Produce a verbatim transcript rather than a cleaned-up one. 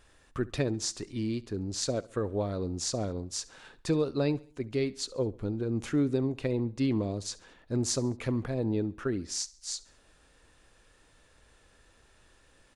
pretence to eat, and sat for a while in silence, till at length the gates opened, and through them came Demas and some companion priests.